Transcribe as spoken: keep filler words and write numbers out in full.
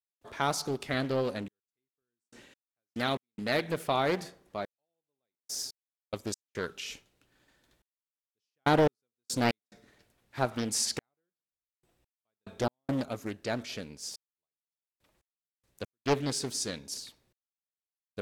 Paschal candle and now magnified by all the lights of this church. The shadows of this night have been scattered by the dawn of redemption's, the forgiveness of sins, the